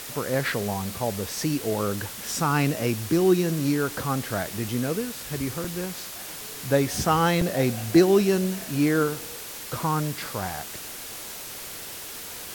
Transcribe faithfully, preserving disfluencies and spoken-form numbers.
upper echelon called the Sea Org sign a billion-year contract. Did you know this? Had you heard this? They sign a billion-year contract